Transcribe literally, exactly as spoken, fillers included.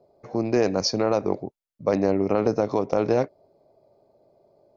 Erakunde nazionala dugu, baina lurraldeetako taldeak...